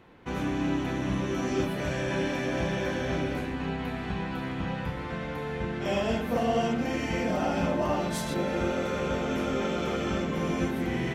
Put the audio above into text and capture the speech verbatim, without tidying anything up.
And fondly I watched her.